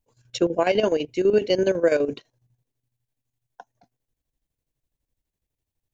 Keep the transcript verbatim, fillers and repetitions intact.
to Why Don't We Do It in the Road?